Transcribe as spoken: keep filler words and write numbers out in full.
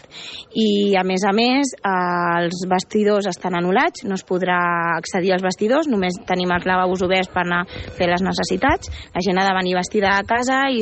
I, a més a més, els vestidors estan anul·lats, no es podrà accedir als vestidors, només tenim els lavabos oberts per anar a fer les necessitats. La gent ha de venir vestida a casa i